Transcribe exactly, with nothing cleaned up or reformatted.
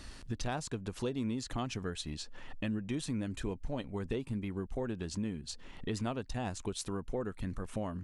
The task of deflating these controversies and reducing them to a point where they can be reported as news is not a task which the reporter can perform.